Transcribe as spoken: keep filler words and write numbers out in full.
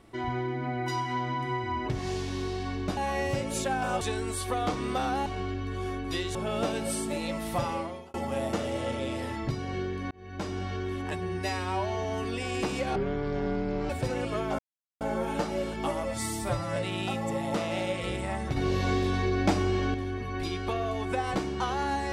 Thousands from my vision seem far away, and now only a glimmer of a sunny day. People that I